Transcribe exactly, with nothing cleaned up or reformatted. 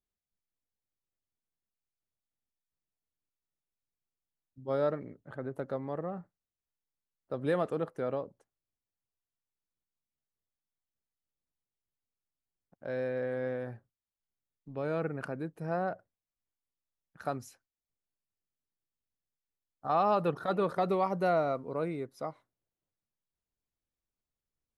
بايرن خدتها كام مرة؟ طب ليه ما تقول اختيارات؟ آه... بايرن خدتها خمسة. اه دول خدوا خدوا واحدة قريب صح.